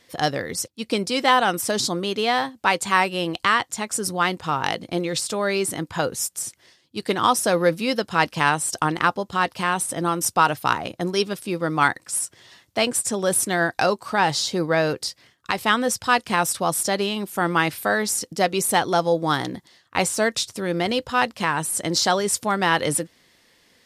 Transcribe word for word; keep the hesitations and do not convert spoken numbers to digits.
others. You can do that on social media by tagging at Texas Wine Pod in your stories and posts. You can also review the podcast on Apple Podcasts and on Spotify and leave a few remarks. Thanks to listener O Crush, who wrote, I found this podcast while studying for my first W S E T Level one. I searched through many podcasts, and Shelley's format is